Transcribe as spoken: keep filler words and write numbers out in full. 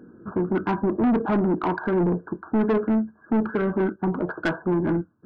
as an independent alternative to cubism, futurism, and expressionism.